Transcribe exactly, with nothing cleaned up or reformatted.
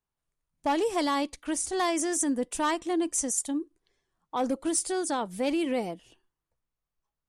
Polyhalite crystallizes in the triclinic system, although crystals are very rare.